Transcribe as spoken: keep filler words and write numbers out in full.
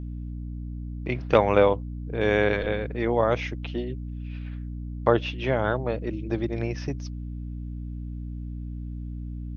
Então, Léo, é, eu acho que porte de arma ele não deveria nem ser